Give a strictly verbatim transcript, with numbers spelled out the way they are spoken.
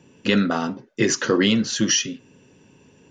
gimbap is Korean sushi.